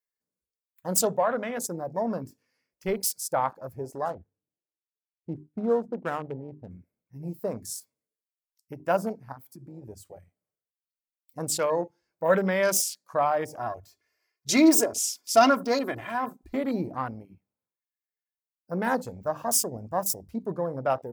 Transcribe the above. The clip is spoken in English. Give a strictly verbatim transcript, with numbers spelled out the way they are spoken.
And so Bartimaeus in that moment takes stock of his life. He feels the ground beneath him, and he thinks, it doesn't have to be this way. And so Bartimaeus cries out, Jesus, Son of David, have pity on me. Imagine the hustle and bustle, people going about their